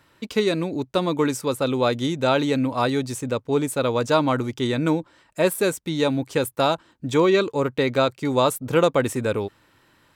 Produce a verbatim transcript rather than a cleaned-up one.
ತನಿಖೆಯನ್ನು ಉತ್ತಮಗೊಳಿಸುವ ಸಲುವಾಗಿ ದಾಳಿಯನ್ನು ಆಯೋಜಿಸಿದ ಪೊಲೀಸರ ವಜಾ ಮಾಡುವಿಕೆಯನ್ನು ಎಸ್ಎಸ್ಪಿಯ ಮುಖ್ಯಸ್ಥ ಜೋಯಲ್ ಒರ್ಟೆಗಾ ಕ್ಯುವಾಸ್ ದೃಢಪಡಿಸಿದರು.